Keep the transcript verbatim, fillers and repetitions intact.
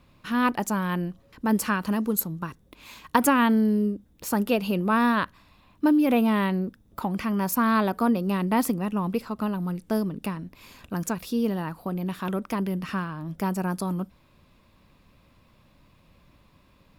พาดอาจารย์บัญชาธนบุญสมบัติอาจารย์สังเกตเห็นว่ามันมีรายงานของทาง NASA แล้วก็หน่วยงานด้านสิ่งแวดล้อมที่เขากำลังมอนิเตอร์เหมือนกันหลังจากที่หลายๆคนเนี่ยนะคะลดการเดินทางการจราจรลด